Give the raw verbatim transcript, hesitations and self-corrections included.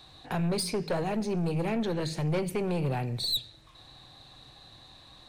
amb més ciutadans immigrants o descendents d'immigrants.